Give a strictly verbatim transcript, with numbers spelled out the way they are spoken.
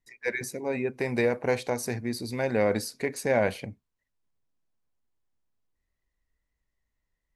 esse endereço ela ia tender a prestar serviços melhores. O que que você acha?